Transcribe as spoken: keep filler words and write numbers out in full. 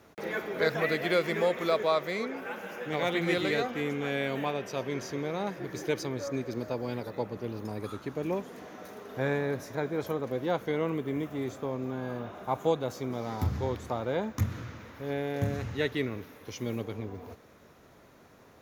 Έχουμε τον κύριο Δημόπουλο από Αβίν. Μεγάλη νίκη για την ε, ομάδα της Αβίν σήμερα. Επιστρέψαμε στις νίκες μετά από ένα κακό αποτέλεσμα για το κύπελο. Ε, συγχαρητήρια σε όλα τα παιδιά. Αφιερώνουμε την νίκη στον ε, Απόντα σήμερα, coach Ταρέ, ε, για εκείνον το σημερινό παιχνίδι.